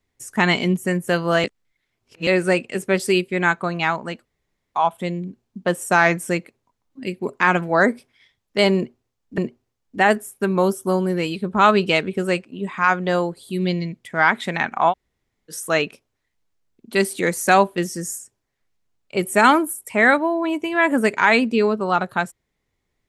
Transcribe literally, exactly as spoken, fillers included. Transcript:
kind of instance of like, there's like, especially if you're not going out like often besides like like out of work, then, then that's the most lonely that you could probably get because like you have no human interaction at all. Just like just yourself is just it sounds terrible when you think about it because like I deal with a lot of customers